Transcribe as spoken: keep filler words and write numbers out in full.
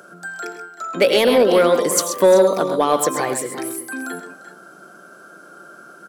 The animal world is full of wild surprises.